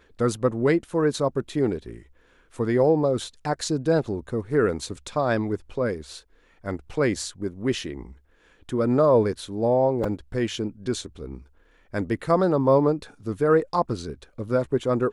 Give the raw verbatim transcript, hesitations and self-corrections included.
does but wait for its opportunity, for the almost accidental coherence of time with place, and place with wishing, to annul its long and patient discipline, and become in a moment the very opposite of that which under